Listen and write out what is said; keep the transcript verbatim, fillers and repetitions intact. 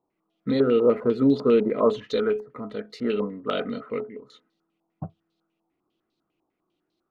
Mehrere Versuche, die Außenstelle zu kontaktieren, bleiben erfolglos.